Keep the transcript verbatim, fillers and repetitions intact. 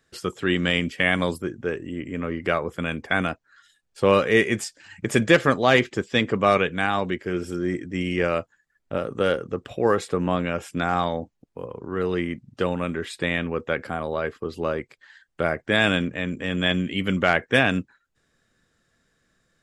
It's the three main channels that, that you, you know, you got with an antenna. So it, it's it's a different life to think about it now, because the the uh, uh, the the poorest among us now uh, really don't understand what that kind of life was like back then, and and and then even back then,